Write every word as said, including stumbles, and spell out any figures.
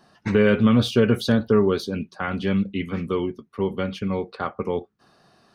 The administrative centre was in Tanjung even though the provincial capital.